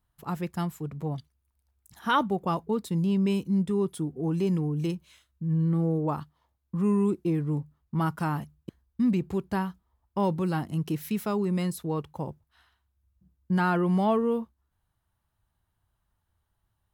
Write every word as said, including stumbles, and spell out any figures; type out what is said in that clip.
African Football. Ha bụkwa otu n'ime ndị otu ole na ole n'ụwa ruru eru maka mbipụta ọ bụla nke FIFA Women's World Cup. Na arụmọrụ